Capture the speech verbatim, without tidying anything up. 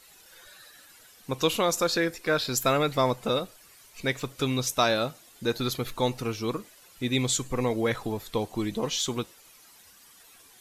Ма точно аз това ще да ти кажа, ще станем двамата в някаква тъмна стая, дето да сме в контражур и да има супер много ехо в този коридор, ще се облет...